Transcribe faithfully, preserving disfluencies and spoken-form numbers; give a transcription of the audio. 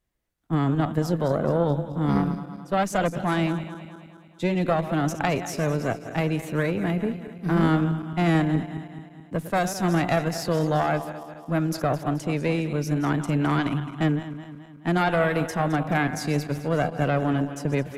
um, not visible at all. Um, so I started playing junior golf when I was eight, so was that eighty-three maybe? Um, and the first time I ever saw live women's golf on T V was in nineteen ninety. And, and I'd already told my parents years before that that I wanted to be a